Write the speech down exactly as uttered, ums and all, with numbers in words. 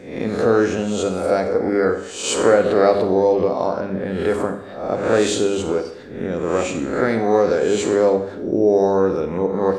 incursions and the fact that we are spread throughout the world in, in different uh, places with, you know, the Russia-Ukraine war, the Israel war, the North